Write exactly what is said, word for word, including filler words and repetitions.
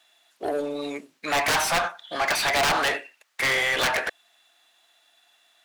un, una casa, una casa grande, que la que